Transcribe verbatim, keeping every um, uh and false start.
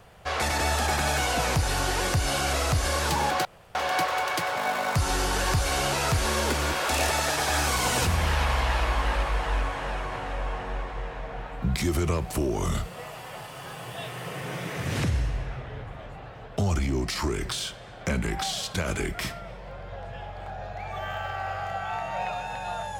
Give it up for Audiotricks and Ecstatic.